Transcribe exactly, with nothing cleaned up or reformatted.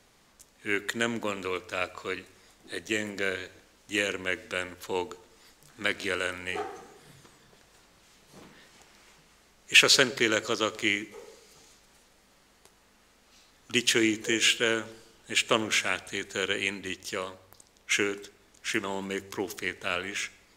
Ők nem gondolták, hogy egy gyenge gyermekben fog megjelenni. És a Szentlélek az, aki dicsőítésre és tanúságtételre indítja, sőt, Simeon még profétál is